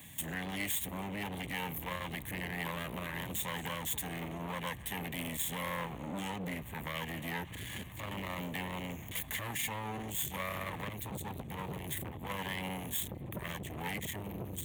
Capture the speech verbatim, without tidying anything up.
released, and we'll be able to give uh, the community a lot more insight as to what activities uh, will be provided here. Plan on doing car shows, uh, rentals of the buildings for weddings, graduations,